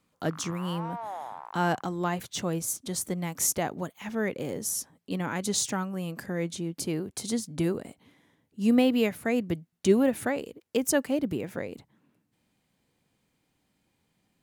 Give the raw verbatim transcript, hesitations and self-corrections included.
a dream, a, a life choice, just the next step, whatever it is, you know, I just strongly encourage you to, to just do it. You may be afraid, but do it afraid. It's okay to be afraid.